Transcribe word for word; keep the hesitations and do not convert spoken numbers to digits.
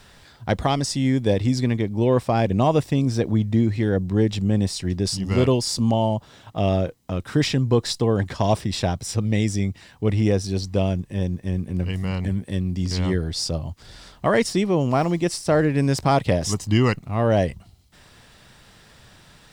I promise you that he's going to get glorified in all the things that we do here at Bridge Ministry, this little small uh, uh, Christian bookstore and coffee shop. It's amazing what he has just done in in in, a, in, in these yeah. years. So, all right, Steve, why don't we get started in this podcast? Let's do it. All right.